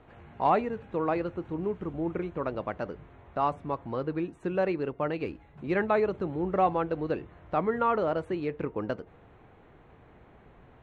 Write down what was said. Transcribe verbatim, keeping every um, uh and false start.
ஆயிரத்து தொள்ளாயிரத்து தொன்னூற்று மூன்றில் தொடங்கப்பட்டது. டாஸ்மாக் மதுவில் சில்லறை விற்பனையை இரண்டாயிரத்து மூன்றாம் ஆண்டு முதல் தமிழ்நாடு அரசு ஏற்றுக்கொண்டது.